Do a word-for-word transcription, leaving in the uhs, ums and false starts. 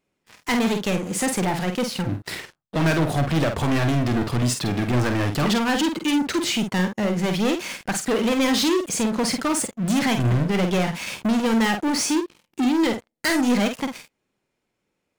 américaine. Et ça, c'est la vraie question. On a donc rempli la première ligne de notre liste de gains américains. J'en rajoute une tout de suite, hein, euh, Xavier, parce que l'énergie, c'est une conséquence directe mmh. de la guerre. Mais il y en a aussi une indirecte,